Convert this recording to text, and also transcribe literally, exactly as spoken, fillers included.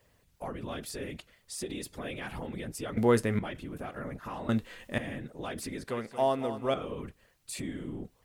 R B Leipzig. City is playing at home against the Young Boys. They might be without Erling Haaland, and Leipzig is going on the road to